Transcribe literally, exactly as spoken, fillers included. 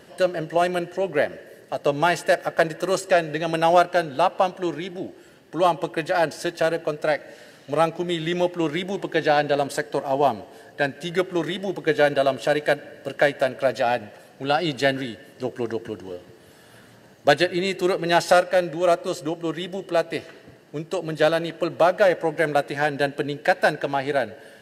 Term Employment Program atau MyStep akan diteruskan dengan menawarkan lapan puluh ribu peluang pekerjaan secara kontrak, merangkumi lima puluh ribu pekerjaan dalam sektor awam dan tiga puluh ribu pekerjaan dalam syarikat berkaitan kerajaan mulai Januari dua ribu dua puluh dua. Bajet ini turut menyasarkan dua ratus dua puluh ribu pelatih untuk menjalani pelbagai program latihan dan peningkatan kemahiran